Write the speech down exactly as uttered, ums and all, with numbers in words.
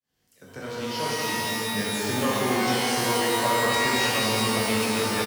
teraźniejszości. W tym roku